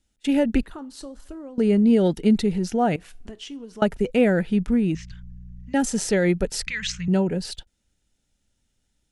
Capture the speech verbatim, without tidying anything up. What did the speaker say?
She had become so thoroughly annealed into his life that she was like the air he breathed, necessary but scarcely noticed.